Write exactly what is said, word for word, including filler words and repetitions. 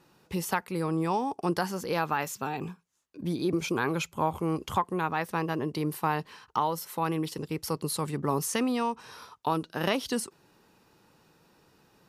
Pessac-Léognan und das ist eher Weißwein. Wie eben schon angesprochen, trockener Weißwein dann in dem Fall aus vornehmlich den Rebsorten Sauvignon Blanc, Semillon und rechtes